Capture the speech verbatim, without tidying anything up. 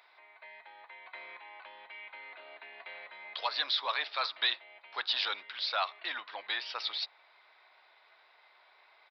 Troisième soirée, phase B. Poitiers Jeunes, Pulsar et le plan B s'associent.